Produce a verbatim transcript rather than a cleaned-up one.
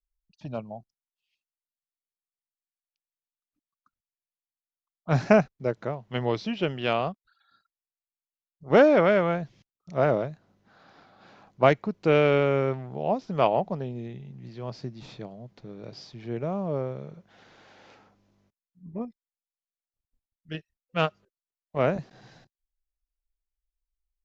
finalement. D'accord. Mais moi aussi, j'aime bien, hein. Ouais, ouais, ouais. Ouais, ouais. Bah écoute, euh, bon, c'est marrant qu'on ait une, une vision assez différente euh, à ce sujet-là. euh. Ouais. Mais, ben, ouais.